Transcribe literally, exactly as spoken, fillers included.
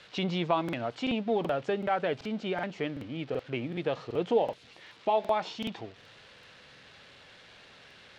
经济方面啊，进一步的增加在经济安全领域的领域的合作，包括稀土、